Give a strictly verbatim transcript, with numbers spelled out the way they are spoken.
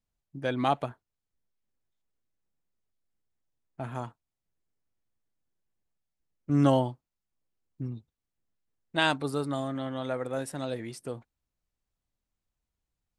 del mapa. Ajá. No. Mm. Nah, pues dos no, no, no, la verdad esa no la he visto.